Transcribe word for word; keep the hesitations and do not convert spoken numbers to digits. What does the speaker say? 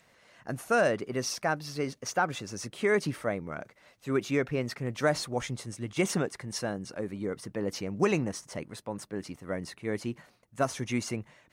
And third, it establishes, establishes a security framework through which Europeans can address Washington's legitimate concerns over Europe's ability and willingness to take responsibility for their own security, thus reducing